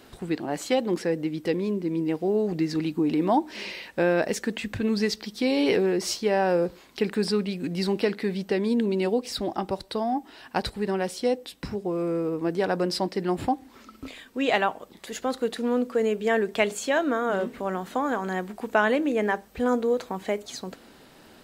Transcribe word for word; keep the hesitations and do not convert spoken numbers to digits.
trouver dans l'assiette, donc ça va être des vitamines, des minéraux ou des oligo-éléments. Euh, est-ce que tu peux nous expliquer euh, s'il y a euh, quelques, oligo, disons, quelques vitamines ou minéraux qui sont importants à trouver dans l'assiette pour, euh, on va dire, la bonne santé de l'enfant ? Oui, alors je pense que tout le monde connaît bien le calcium hein, mmh. pour l'enfant. On en a beaucoup parlé, mais il y en a plein d'autres en fait qui sont